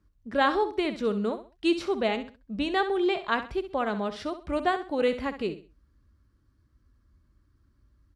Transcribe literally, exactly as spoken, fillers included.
গ্রাহকদের জন্য কিছু ব্যাংক বিনামূল্যে আর্থিক পরামর্শ প্রদান করে থাকে।